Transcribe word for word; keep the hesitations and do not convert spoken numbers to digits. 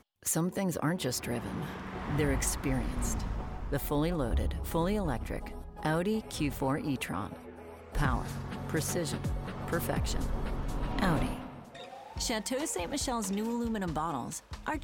Some things aren't just driven, they're experienced. The fully loaded, fully electric Audi Q four e-tron. Power, precision, perfection. Audi. Chateau Saint Michel's new aluminum bottles are